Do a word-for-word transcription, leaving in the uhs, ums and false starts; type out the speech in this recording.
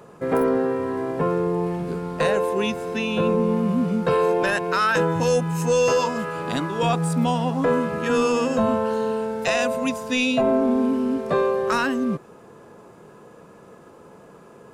Everything that I hope for, and what's more, you're everything